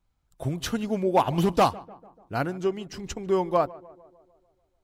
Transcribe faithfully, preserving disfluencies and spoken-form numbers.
공천이고 뭐고 안 무섭다! 라는 점이 충청도연과